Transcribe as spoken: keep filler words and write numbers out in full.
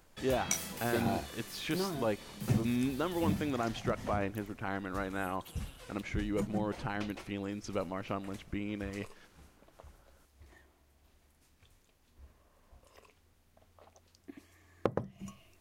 Yeah, and yeah. it's just no. like the number one thing that I'm struck by in his retirement right now, and I'm sure you have more retirement feelings about Marshawn Lynch being a